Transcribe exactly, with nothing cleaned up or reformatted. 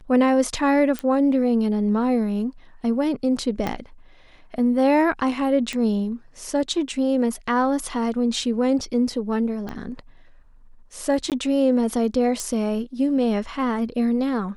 When I was tired of wondering and admiring, I went into bed. And there I had a dream, such a dream as Alice had when she went into Wonderland. Such a dream as I dare say you may have had ere now.